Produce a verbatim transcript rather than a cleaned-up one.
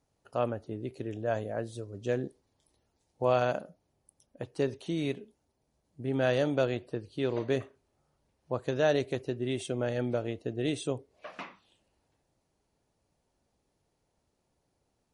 إقامة ذكر الله عز وجل والتذكير بما ينبغي التذكير به، وكذلك تدريس ما ينبغي تدريسه.